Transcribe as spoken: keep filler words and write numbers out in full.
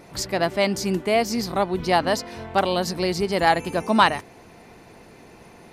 que defensin tesis rebutjades per l'Església jeràrquica, com ara